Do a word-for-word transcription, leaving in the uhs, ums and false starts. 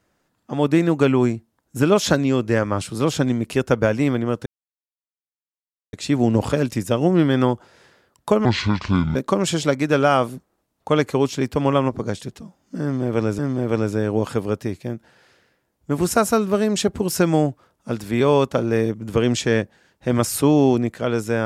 המודיעין הוא גלוי. זה לא שאני יודע משהו, זה לא שאני מכיר את הבעלים, אני אומר, תקשיבו, הוא נוכל, תיזהרו ממנו. כל מה, כל מה שיש להגיד עליו, כל ההיכרות שלי איתו, מעולם לא פגשתי אותו. מעבר לזה, מעבר לזה אירוע חברתי, כן? מבוסס על דברים שפורסמו, על תביעות, על דברים שהם עשו, נקרא לזה,